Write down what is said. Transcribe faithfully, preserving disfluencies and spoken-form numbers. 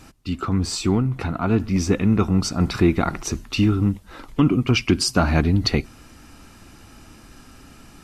Die Kommission kann alle diese Änderungsanträge akzeptieren und unterstützt daher den Text.